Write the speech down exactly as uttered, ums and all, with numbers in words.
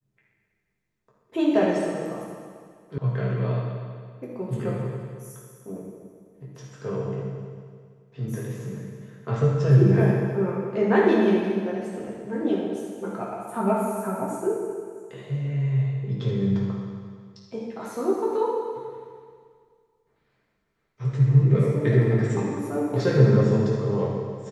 ピンタレストとかわかるわ。結構使っていいよ。ます。うん。めっちゃ使う俺。ピンタレストね。あ、そっちあるんだ。ピンタレ、うん。え、何見るピンタレストで何をす、なんか、探す、探すえー、イケメンとか。え、あ、そういうこと？あとなんだろう。え、でもなんかそあんまそういうこおしゃれな画とじゃない。像とかは、